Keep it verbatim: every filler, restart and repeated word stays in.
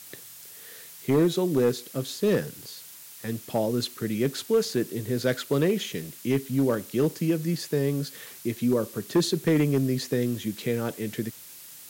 Here's a list of sins, and Paul is pretty explicit in his explanation. If you are guilty of these things, if you are participating in these things, you cannot enter the